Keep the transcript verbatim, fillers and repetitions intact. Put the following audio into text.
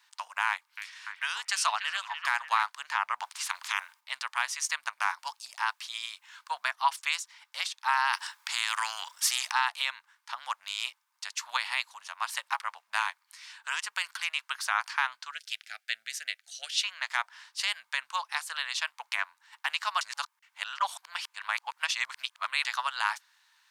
โตได้หรือจะสอนในเรื่องของการวางพื้นฐานระบบที่สำคัญ Enterprise System ต่างๆพวก อี อาร์ พี พวก Back Office เอช อาร์ Payroll ซี อาร์ เอ็ม ทั้งหมดนี้จะช่วยให้คุณสามารถเซตอัพระบบได้หรือจะเป็นคลินิกปรึกษาทางธุรกิจครับเป็น Business Coaching นะครับเช่นเป็นพวก Acceleration โปรแกรมอันนี้เข้ามาเห็นโลกไม่เห็นไหมว่าน่าใช้แบบนี้มันไม่ได้ใช้คำว่า life